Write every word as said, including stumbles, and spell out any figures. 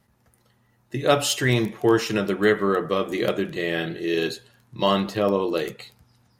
The upstream portion of the river above the other dam is Montello Lake.